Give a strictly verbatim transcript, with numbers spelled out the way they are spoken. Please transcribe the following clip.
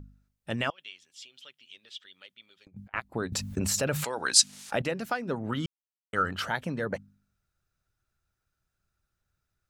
And nowadays, it seems like the industry might be moving backwards instead of forwards, identifying the real and tracking their behavior